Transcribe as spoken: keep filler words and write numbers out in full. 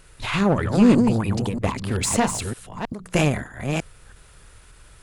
How are you going to get back your assessor? Look there, eh?